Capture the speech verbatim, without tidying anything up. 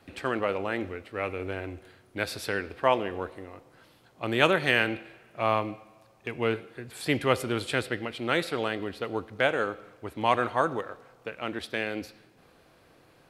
determined by the language rather than necessary to the problem you're working on. On the other hand, um, it, was, it seemed to us that there was a chance to make much nicer language that worked better with modern hardware that understands